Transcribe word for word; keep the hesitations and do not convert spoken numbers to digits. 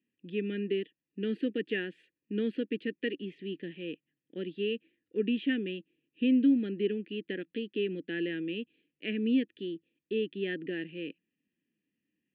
یہ مندر نو سو پچاس نو سو پچہتر عیسوی کا ہے اور یہ اڈیشہ میں ہندو مندروں کی ترقی کے مطالعہ میں اہمیت کی ایک یادگار ہے۔